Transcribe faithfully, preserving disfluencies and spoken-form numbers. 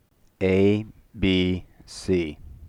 A, B, C.